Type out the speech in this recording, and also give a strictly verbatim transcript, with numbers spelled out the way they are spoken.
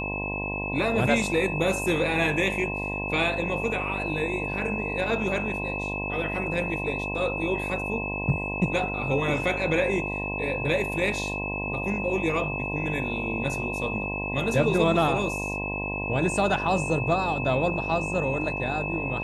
لا وانا مفيش، لقيت بس انا داخل. فالمفروض العقل ايه، هرمي يا ابي هرمي فلاش، ابو محمد هرمي فلاش، طب يقوم حذفه. لا هو انا فجأة بلاقي بلاقي فلاش، بكون بقول يا رب يكون من الناس اللي قصادنا، ما الناس يا اللي ابني قصادنا وانا خلاص. وانا لسه قاعد احذر بقى، ده اول ما احذر واقول لك يا ابي وما